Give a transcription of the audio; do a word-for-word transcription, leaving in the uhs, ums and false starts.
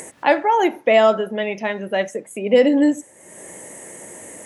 I've probably failed as many times as I've succeeded in this.